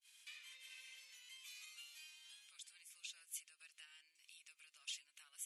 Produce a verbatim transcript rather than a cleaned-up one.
Poštovani slušalci, dobar dan i dobrodošli na talas